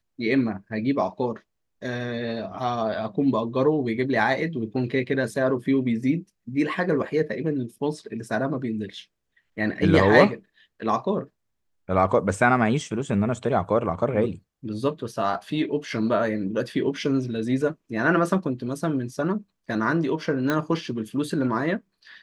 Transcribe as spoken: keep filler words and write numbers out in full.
يا اما هجيب عقار آه، ه- اكون باجره وبيجيب لي عائد ويكون كده كده سعره فيه وبيزيد. دي الحاجه الوحيده تقريبا اللي في مصر اللي سعرها ما بينزلش. يعني اللي اي هو حاجه. العقار. العقار، بس انا معيش فلوس ان انا اشتري عقار، العقار ب- غالي. بالظبط. بس ع- في اوبشن بقى، يعني دلوقتي في اوبشنز لذيذه. يعني انا مثلا كنت مثلا من سنه كان عندي اوبشن ان انا اخش بالفلوس اللي معايا